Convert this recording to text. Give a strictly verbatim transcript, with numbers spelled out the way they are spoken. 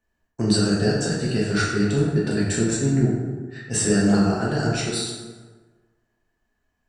Unsere derzeitige Verspätung beträgt fünf Minuten, es werden aber alle Anschluss